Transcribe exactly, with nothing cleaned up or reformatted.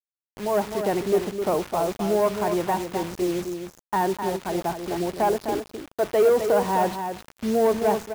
more estrogenic lipid profiles, more cardiovascular disease, and more cardiovascular mortality. But they also had more breast